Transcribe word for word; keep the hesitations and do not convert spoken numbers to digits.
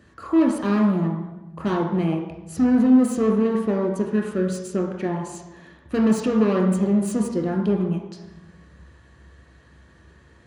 "Course I am," cried Meg, smoothing the silvery folds of her first silk dress, for Mister Lawrence had insisted on giving it.